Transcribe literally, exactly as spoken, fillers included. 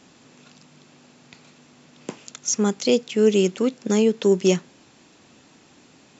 смотреть юрий дудь на ютубе